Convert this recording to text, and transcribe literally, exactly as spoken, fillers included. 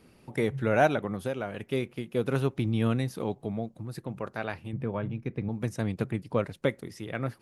como que explorarla, conocerla, ver qué, qué, qué otras opiniones o cómo, cómo se comporta la gente o alguien que tenga un pensamiento crítico al respecto. Y si ya no es